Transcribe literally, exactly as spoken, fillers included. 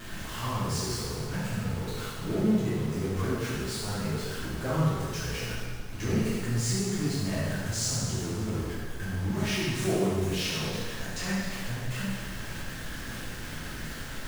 Harnesses of the packing warned him of the approach of the Spaniards who guarded the treasure. Drake concealed his men at the side of the road, and rushing forward with a shout, attacked and captured.